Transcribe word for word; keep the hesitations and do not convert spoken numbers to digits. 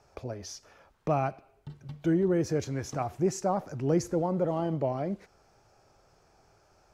place. But do your research on this stuff. This stuff, at least the one that I am buying,